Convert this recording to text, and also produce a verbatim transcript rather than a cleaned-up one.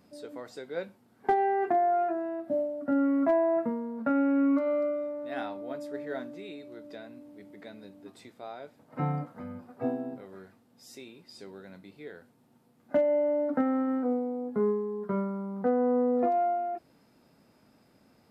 So far so good? Now, once we're here on D, we've done, we've begun the, the two five over C, so we're going to be here.